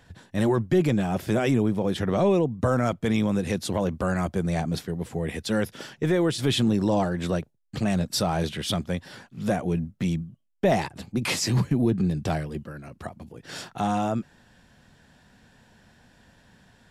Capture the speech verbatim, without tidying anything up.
and it were big enough, and, you know, we've always heard about, oh, it'll burn up anyone that hits, will probably burn up in the atmosphere before it hits Earth. If they were sufficiently large, like planet-sized or something, that would be bad, because it wouldn't entirely burn up, probably. Um